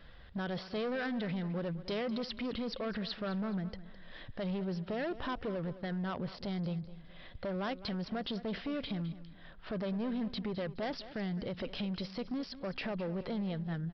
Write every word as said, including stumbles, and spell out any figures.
Not a sailor under him would have dared dispute his orders for a moment, but he was very popular with them notwithstanding. They liked him as much as they feared him, for they knew him to be their best friend if it came to sickness or trouble with any of them.